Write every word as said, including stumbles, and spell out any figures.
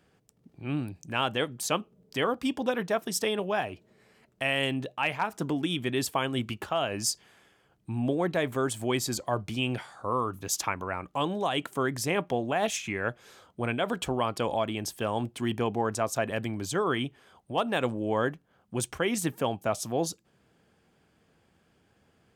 Mm, nah, there some there are people that are definitely staying away. And I have to believe it is finally because more diverse voices are being heard this time around. Unlike, for example, last year, when another Toronto audience film, Three Billboards Outside Ebbing, Missouri, won that award, was praised at film festivals.